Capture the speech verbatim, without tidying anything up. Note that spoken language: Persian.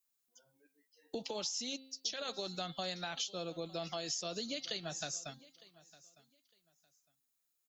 او پرسید چرا گلدانهای نقشدار و گلدانهای ساده یک قیمت هستند؟